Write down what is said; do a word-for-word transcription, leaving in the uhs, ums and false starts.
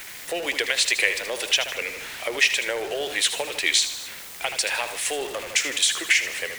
Before we domesticate another chaplain, I wish to know all his qualities, and to have a full and true description of him.